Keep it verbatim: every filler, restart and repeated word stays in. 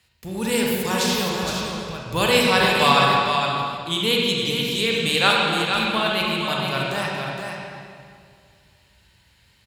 पूरे फर्श पर बड़े हारे बाल बाल इ'नें गी दिक्खियै मेरा मेरा मारने गी मन करदा ऐ।